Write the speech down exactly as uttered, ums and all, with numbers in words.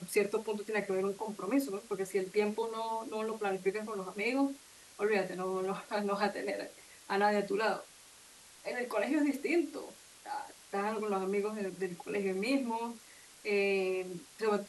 cierto punto tiene que haber un compromiso, ¿no? Porque si el tiempo no, no lo planificas con los amigos, olvídate, no, no, no vas a tener a nadie a tu lado. En el colegio es distinto, estás con los amigos del, del colegio mismo, eh, sobre,